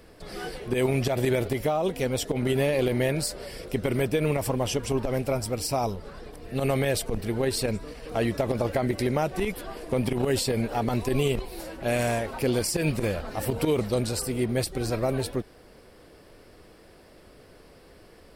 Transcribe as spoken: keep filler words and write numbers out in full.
d'un jardí vertical que a més combina elements que permeten una formació absolutament transversal. No només contribueixen a lluitar contra el canvi climàtic, contribueixen a mantenir eh, que el centre a futur doncs, estigui més preservat, més protegit.